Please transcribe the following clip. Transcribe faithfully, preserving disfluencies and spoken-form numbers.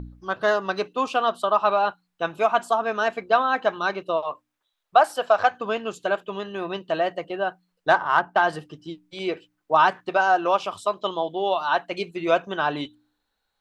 ما ك... ما جبتوش انا بصراحه بقى، كان في واحد صاحبي معايا في الجامعه كان معاه جيتار، بس فاخدته منه، استلفته منه يومين ثلاثه كده. لا قعدت اعزف كتير، وقعدت بقى اللي هو شخصنت الموضوع، قعدت اجيب فيديوهات من عليه.